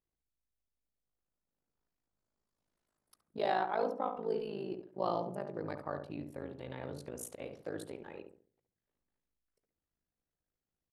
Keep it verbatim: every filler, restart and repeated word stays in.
Yeah, I was probably, well, since I have to bring my car to you Thursday night, I was just gonna stay Thursday night.